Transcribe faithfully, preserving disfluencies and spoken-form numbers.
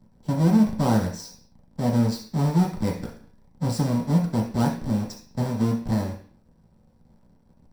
The rhodovirus, that is, a wood paper, was in an ink with black paint and a wood pen.